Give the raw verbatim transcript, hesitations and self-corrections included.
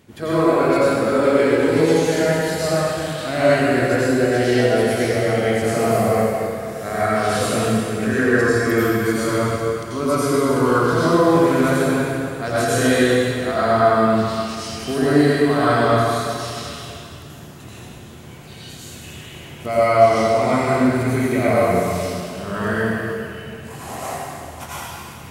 About one hundred fifty dollars. Alright.